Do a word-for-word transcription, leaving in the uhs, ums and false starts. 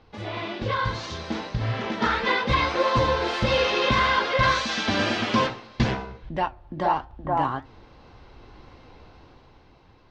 Da, da, da.